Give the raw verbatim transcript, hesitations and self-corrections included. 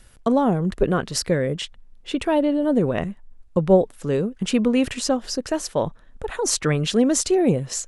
Alarmed but not discouraged, she tried it another way. A bolt flew, and she believed herself successful, but how strangely mysterious!